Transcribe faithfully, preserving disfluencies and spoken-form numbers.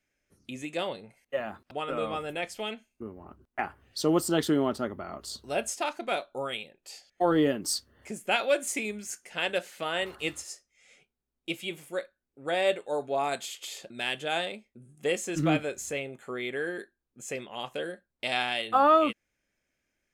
Easy going. Yeah. Want to so, move on to the next one? Move on. Yeah. So what's the next one you want to talk about? Let's talk about Orient. Orient. Because that one seems kind of fun. It's, if you've re- read or watched Magi, this is mm-hmm. by the same creator, the same author. And oh. It,